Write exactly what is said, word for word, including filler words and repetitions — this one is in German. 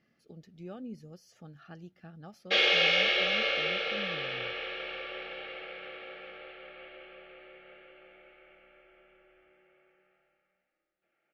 und Dionysos von Halikarnassos